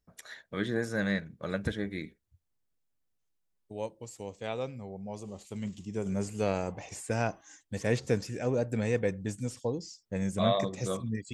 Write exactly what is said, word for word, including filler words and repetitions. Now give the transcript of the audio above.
مفيش زي زمان، ولا انت شايف ايه؟ هو بص، هو فعلا هو معظم الافلام الجديده اللي نازله بحسها ما فيهاش تمثيل قوي قد ما هي بقت بيزنس خالص. يعني زمان اه كنت تحس ان بالظبط.